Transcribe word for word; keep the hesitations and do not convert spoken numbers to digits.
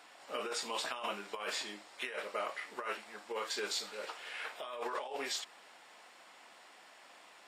Uh, that's the most common advice you get about writing your books, isn't it? Uh, we're always